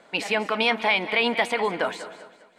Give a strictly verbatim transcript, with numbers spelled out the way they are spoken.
Misión comienza en treinta segundos.